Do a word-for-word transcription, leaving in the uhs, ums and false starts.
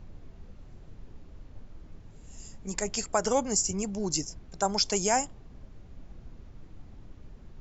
никаких подробностей не будет потому что я